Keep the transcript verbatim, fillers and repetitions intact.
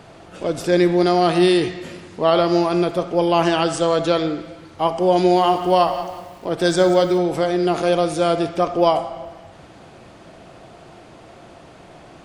واجتنبوا نواهيه، واعلموا أن تقوى الله عز وجل أقوم وأقوى، وتزودوا فإن خير الزاد التقوى.